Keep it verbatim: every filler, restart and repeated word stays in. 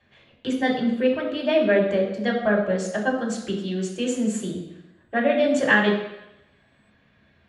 is not infrequently diverted to the purpose of a conspicuous decency, rather than to added